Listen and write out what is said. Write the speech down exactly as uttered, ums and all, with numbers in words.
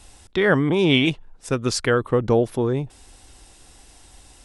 "Dear me," said the Scarecrow dolefully.